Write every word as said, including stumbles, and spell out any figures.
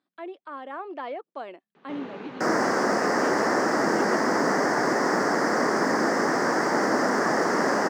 आणि आरामदायक पण आणि नवीन